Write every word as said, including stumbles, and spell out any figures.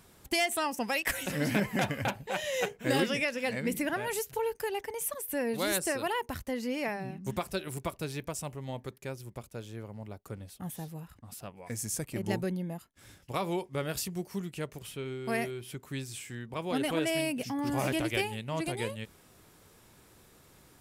T S un, on s'en bat les couilles. Non, oui. je rigole, je rigole. Ah, mais oui. c'est vraiment ouais. juste pour le, la connaissance. Ouais, juste, euh, voilà, partager. Euh... Vous, partagez, vous partagez pas simplement un podcast, vous partagez vraiment de la connaissance. Un savoir. Un savoir. Et c'est ça qui est Et beau. de la bonne humeur. Bravo. Bah, merci beaucoup, Lucas, pour ce, ouais. ce quiz. Je suis... Bravo on à est, toi, Yasmine. On est en égalité. Non, t'as gagné.